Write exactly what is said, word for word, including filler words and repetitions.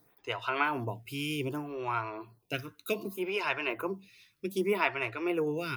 เดี๋ยวครั้งหน้าผมบอกพี่ไม่ต้องห่วงแต่ก็ก็เมื่อกี้พี่หายไปไหนก็เมื่อกี้พี่หายไปไหนก็ไม่รู้อะ